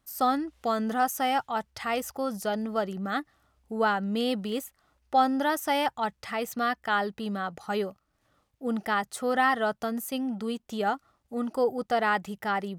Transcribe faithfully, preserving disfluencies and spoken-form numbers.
सन् पन्ध्र सय अट्ठाइसको जनवरीमा वा मे बिस, पन्ध्र सय अट्ठाइसमा काल्पीमा भयो। उनका छोरा रतन सिंह द्वितीय उनको उत्तराधिकारी